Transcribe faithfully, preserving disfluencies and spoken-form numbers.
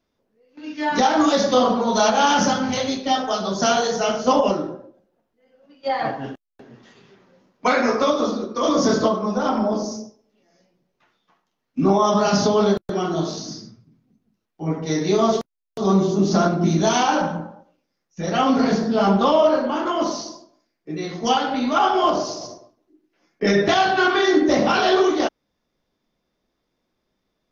Ya no estornudarás, Angélica, cuando sales al sol. Bueno, todos, todos estornudamos. No habrá sol, hermanos, porque Dios con su santidad será un resplandor, hermanos, en el cual vivamos eternamente. Aleluya.